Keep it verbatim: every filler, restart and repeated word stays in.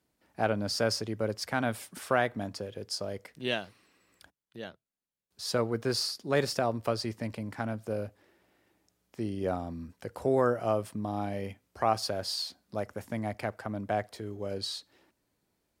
out of necessity, but it's kind of fragmented. It's like, yeah, yeah. So with this latest album, Fuzzy Thinking, kind of the the um, the core of my process, like the thing I kept coming back to was